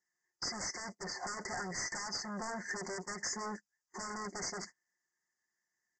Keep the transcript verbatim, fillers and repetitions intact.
Sie steht bis heute als Startsymbol für die wechselvolle Geschichte